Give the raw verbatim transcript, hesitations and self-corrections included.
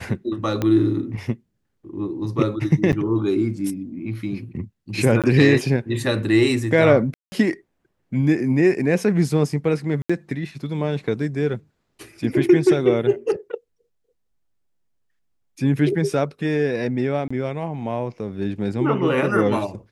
os bagulho, os bagulho de jogo aí, de, enfim, de Xadrez. estratégia, de xadrez e Cara, tal. que ne- ne- nessa visão assim, parece que minha vida é triste e tudo mais, cara. Doideira. Você me fez pensar agora. Você me fez pensar porque é meio, a- meio anormal, talvez, mas é um Não, não bagulho que é eu gosto. normal.